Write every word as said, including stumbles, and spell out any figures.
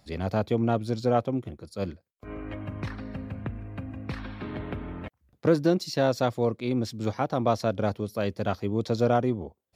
ዜናታት እዮም ናብ ዝርዝራቶም ክንቅጽል ፕሬዝደንት ኢሳያስ አፈወርቂ ምስ ብዙሓት ኣምባሳደራት ወጻኢ ተራኺቡ ተዘራሪቡ